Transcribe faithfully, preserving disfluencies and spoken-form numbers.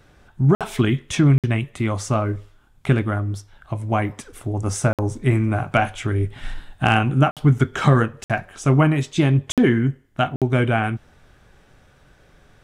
roughly two hundred eighty or so kilograms of weight for the cells in that battery. And that's with the current tech. So when it's Gen two, that will go down